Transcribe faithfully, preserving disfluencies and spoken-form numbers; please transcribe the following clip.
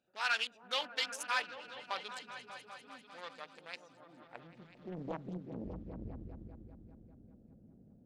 Claramente não tem saída. Vamos fazer o seguinte, vamos colocar aqui mais seguro, a gente